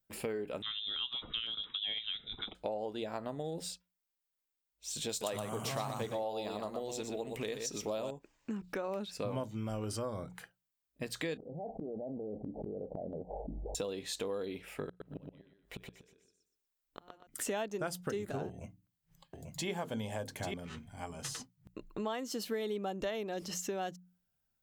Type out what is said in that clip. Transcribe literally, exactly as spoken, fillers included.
food and all the animals. So just like oh, we're trapping all the animals in one place as well. Oh god. So modern Noah's Ark. It's good. You have to remember if you create a kind of silly story for See, I didn't That's pretty do cool. That. Do you have any headcanon, Alice? Mine's just really mundane. I just imagine